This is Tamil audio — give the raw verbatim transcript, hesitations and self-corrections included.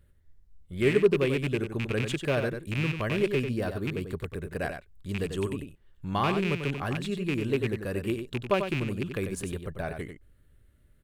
எழுபது வயதில் இருக்கும் பிரெஞ்சுக்காரர் இன்னும் பணைய கைதியாகவே வைக்கப்பட்டிருக்கிறார். இந்த ஜோடி மாலி மற்றும் அல்ஜீரிய எல்லைகளுக்கு அருகே துப்பாக்கி முனையில் கைது செய்யப்பட்டார்கள்.